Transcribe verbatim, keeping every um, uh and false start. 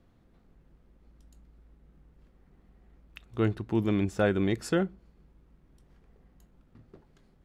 I'm going to put them inside the mixer.